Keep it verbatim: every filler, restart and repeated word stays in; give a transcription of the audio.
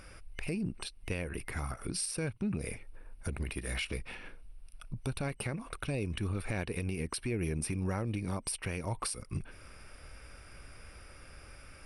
"Paint dairy cows, certainly," admitted Ashley, "but I cannot claim to have had any experience in rounding up stray oxen."